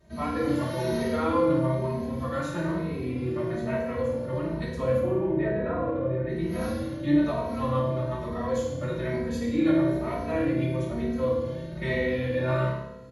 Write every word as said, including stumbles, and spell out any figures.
Parte de un campo complicado, nos vamos junto a casa, ¿no? Y para pensar en algo, pero bueno, esto es fútbol, un día te da, otro día te quita, y hoy nos, nos, nos, nos ha tocado eso, pero tenemos que seguir, la cabeza alta, el equipo se ha visto que le dan